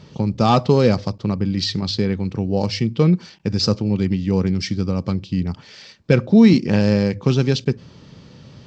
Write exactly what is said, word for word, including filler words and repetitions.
contato e ha fatto una bellissima serie contro Washington ed è stato uno dei migliori in uscita dalla panchina. Per cui eh, cosa vi aspettate?